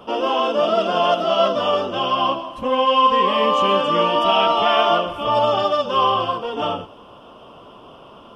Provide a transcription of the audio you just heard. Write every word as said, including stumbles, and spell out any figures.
La la la la la la la, throw the ancient Yuletide carol. La la la la la.